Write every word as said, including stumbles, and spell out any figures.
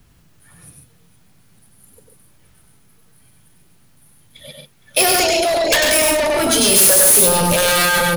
Eu tenho, eu tenho um pouco disso, assim, é,